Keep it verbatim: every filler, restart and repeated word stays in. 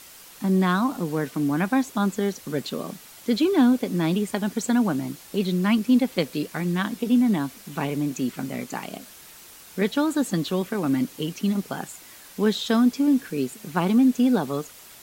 And now, a word from one of our sponsors, Ritual. Did you know that ninety-seven percent of women aged nineteen to fifty are not getting enough vitamin D from their diet? Ritual's Essential for Women eighteen and plus was shown to increase vitamin D levels